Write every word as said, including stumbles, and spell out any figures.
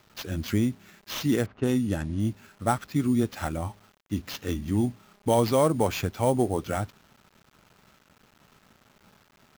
entry سی اف کی یعنی وقتی روی طلا ایکس ای یو بازار با شتاب و قدرت